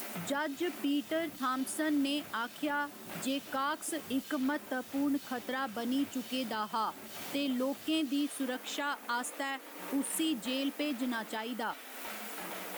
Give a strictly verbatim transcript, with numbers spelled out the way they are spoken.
जज Peter Thompson ने आख्या जे काक्स इक महत्वपूर्ण खतरा बनी चुके दा हा ते लोकें दी सुरक्षा आस्तै उसी जेल भेजना चाहिदा।